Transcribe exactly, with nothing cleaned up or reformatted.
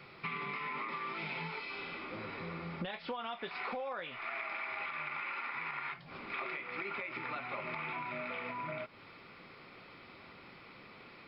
Next one up is Corey. Okay, three cases left open.